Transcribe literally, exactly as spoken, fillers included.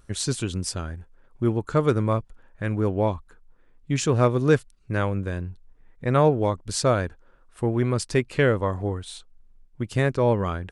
your sisters inside. We will cover them up, and we'll walk. You shall have a lift now and then, and I'll walk beside, for we must take care of our horse. We can't all ride.